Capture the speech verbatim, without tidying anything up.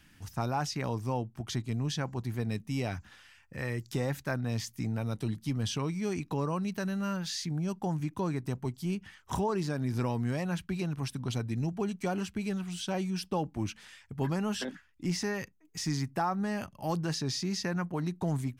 θαλάσσια οδό που ξεκινούσε από τη Βενετία και έφτανε στην Ανατολική Μεσόγειο, η Κορώνη ήταν ένα σημείο κομβικό, γιατί από εκεί χώριζαν οι δρόμοι. Ο ένας πήγαινε προς την Κωνσταντινούπολη και ο άλλος πήγαινε προς τους Άγιους Τόπους. Επομένως είσαι, συζητάμε όντας εσύ σε ένα πολύ κομβικ,